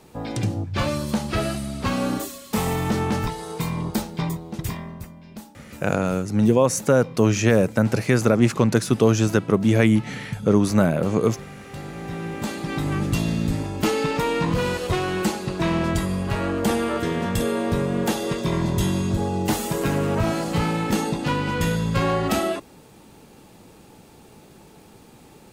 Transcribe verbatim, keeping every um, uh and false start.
Zmiňoval jste to, že ten trh je zdravý v kontextu toho, že zde probíhají různé v, v